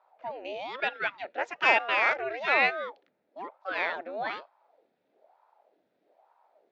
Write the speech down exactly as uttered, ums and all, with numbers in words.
พรุ่งนี้เป็นวันหยุดราชการนะรู้หรือยังแล้วด้วย